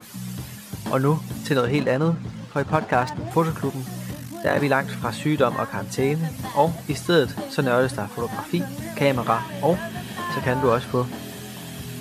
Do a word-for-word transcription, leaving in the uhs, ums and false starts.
Og nu til noget helt andet, for i podcasten Fotoklubben, der er vi langt fra sygdom og karantæne, og i stedet så nørdes der fotografi, kamera, og så kan du også få